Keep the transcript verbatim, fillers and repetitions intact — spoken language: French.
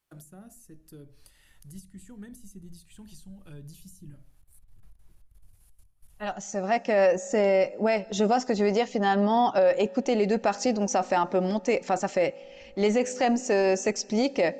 comme ça cette euh, discussion, même si c'est des discussions qui sont euh, difficiles? Alors, c'est vrai que c'est, ouais, je vois ce que tu veux dire finalement, euh, écouter les deux parties, donc ça fait un peu monter, enfin, ça fait, les extrêmes se- s'expliquent,